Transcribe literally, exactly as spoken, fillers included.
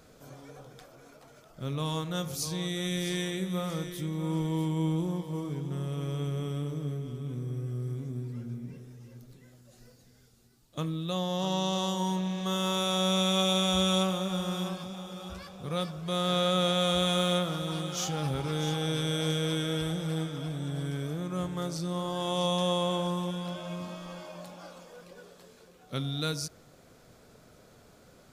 ألا نفسي وأتوب إليك اللهم رب شهر رمضان الذي